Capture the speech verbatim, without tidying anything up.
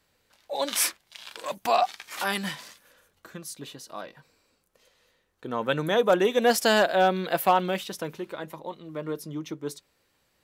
Und opa, ein künstliches Ei. Genau, wenn du mehr über Legenester ähm, erfahren möchtest, dann klicke einfach unten, wenn du jetzt in YouTube bist,